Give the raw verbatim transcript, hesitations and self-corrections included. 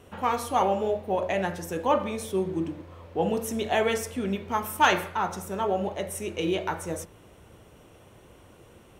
kwan so a wo mo ko e na chese God being so good wo mo timi e rescue nipa five a chese na wo mo eti eye atias